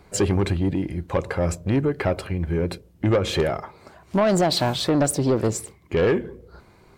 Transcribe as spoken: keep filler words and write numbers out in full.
Herzlich im hotelier punkt de Podcast, liebe Katrin Wirth über Share. Moin Sascha, schön, dass du hier bist. Gell?